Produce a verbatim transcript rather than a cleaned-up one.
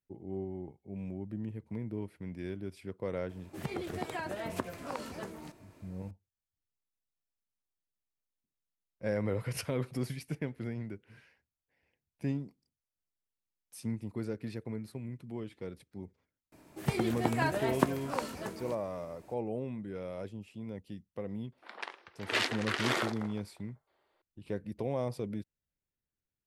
O, o Mubi me recomendou o filme dele, eu tive a coragem de Ele assistir. catar. Não. É o melhor catálogo de todos os tempos ainda. Tem, sim, tem coisas que eles recomendam que são muito boas, cara. Tipo, Ele cinema do mundo todo, sei lá, Colômbia, Argentina, que pra mim são tipo, cinemas que nem chegam em mim assim. E que estão lá, sabe?